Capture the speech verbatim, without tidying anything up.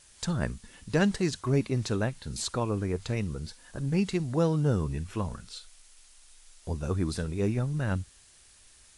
time, Dante's great intellect and scholarly attainments had made him well known in Florence, although he was only a young man.